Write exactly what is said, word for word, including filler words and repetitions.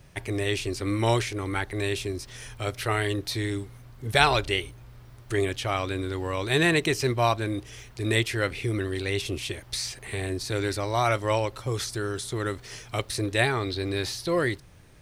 machinations, emotional machinations of trying to validate bringing a child into the world. And then it gets involved in the nature of human relationships. And so there's a lot of roller coaster sort of ups and downs in this story.